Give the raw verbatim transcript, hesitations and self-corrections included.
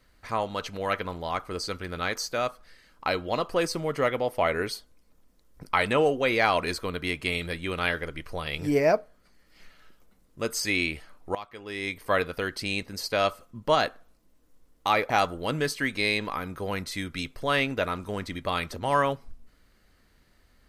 how much more I can unlock for the Symphony of the Night stuff. I want to play some more Dragon Ball FighterZ. I know A Way Out is going to be a game that you and I are going to be playing. Yep. Let's see. Rocket League, Friday the thirteenth and stuff. But I have one mystery game I'm going to be playing that I'm going to be buying tomorrow.